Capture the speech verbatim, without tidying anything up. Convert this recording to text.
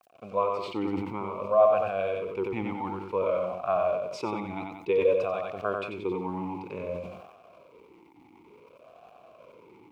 and lots of stories come out on Robinhood with their payment order flow, uh, selling out data to like the Virtues of the world and